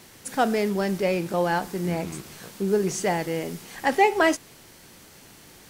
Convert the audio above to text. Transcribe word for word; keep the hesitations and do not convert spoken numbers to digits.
Come in one day and go out the next. We really sat in. I think my